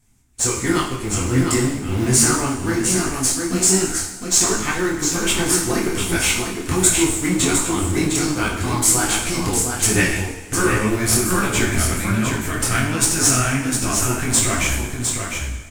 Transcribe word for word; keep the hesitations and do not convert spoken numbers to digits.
So if you're not looking on LinkedIn, miss out on great sound on great things. Like start hiring professionals like a professional. Post your free job on linkedin.com slash people today. Burrow is a furniture company known for timeless design and thoughtful construction.